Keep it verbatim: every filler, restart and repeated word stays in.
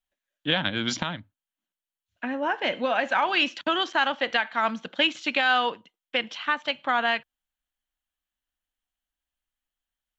Yeah, it was time. I love it. Well, as always, total saddle fit dot com is the place to go. Fantastic product.